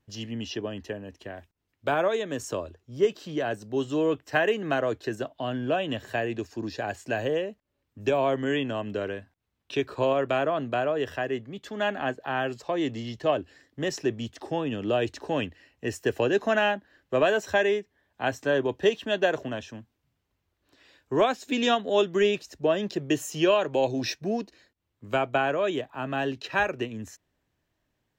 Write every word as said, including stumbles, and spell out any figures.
جیبی میشه با اینترنت کرد. برای مثال یکی از بزرگترین مراکز آنلاین خرید و فروش اسلحه The Armory نام داره که کاربران برای خرید میتونن از ارزهای دیجیتال مثل بیت کوین و لایت کوین استفاده کنن و بعد از خرید اسلحه با پیک میاد در خونشون. راس ویلیام اولبریکت با اینکه بسیار باهوش بود و برای عملکرد این